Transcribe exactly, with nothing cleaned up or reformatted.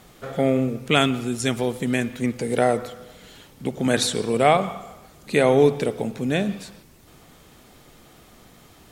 Com o Plano de Desenvolvimento Integrado do Comércio Rural, que é a outra componente.